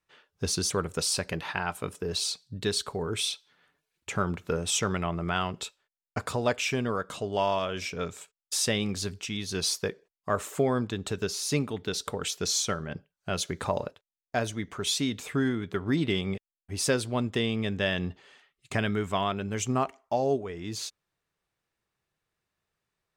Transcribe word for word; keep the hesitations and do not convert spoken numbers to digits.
This is sort of the second half of this discourse, termed the Sermon on the Mount, a collection or a collage of sayings of Jesus that are formed into this single discourse, this sermon, as we call it. As we proceed through the reading, he says one thing and then you kind of move on, and there's not always